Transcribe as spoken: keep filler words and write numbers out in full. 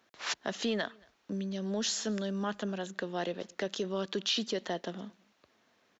афина у меня муж со мной матом разговаривает как его отучить от этого